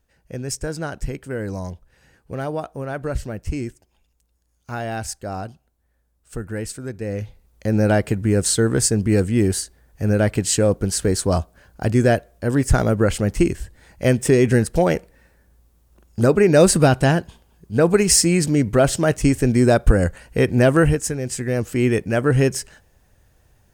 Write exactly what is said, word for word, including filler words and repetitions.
And this does not take very long. When I wa- when I brush my teeth, I ask God for grace for the day and that I could be of service and be of use and that I could show up in space well. I do that every time I brush my teeth. And to Adrian's point, nobody knows about that. Nobody sees me brush my teeth and do that prayer. It never hits an Instagram feed. It never hits